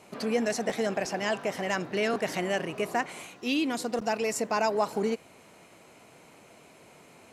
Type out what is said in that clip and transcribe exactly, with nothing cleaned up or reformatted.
Construyendo ese tejido empresarial que genera empleo, que genera riqueza y nosotros darle ese paraguas jurídico.